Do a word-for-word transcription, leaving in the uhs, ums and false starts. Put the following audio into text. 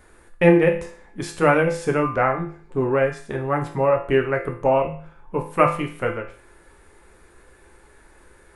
Ended, Strutter settled down to rest and once more appeared like a ball of fluffy feathers.